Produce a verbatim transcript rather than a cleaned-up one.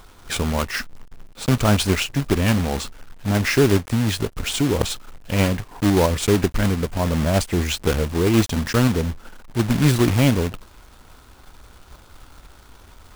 so much. Sometimes they're stupid animals, and I'm sure that these that pursue us, and who are so dependent upon the masters that have raised and trained them, would be easily handled.